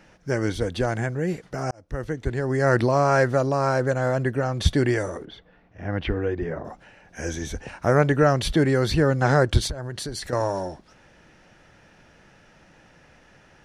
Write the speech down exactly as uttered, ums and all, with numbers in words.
That was uh, John Henry. Uh, perfect. And here we are live, uh, live in our underground studios. Amateur radio, as he said. Our underground studios here in the heart of San Francisco.